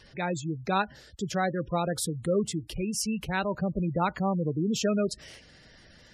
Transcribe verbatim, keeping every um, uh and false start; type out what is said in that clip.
Guys, you've got to try their products, so go to K C Cattle Company dot com. It'll be in the show notes.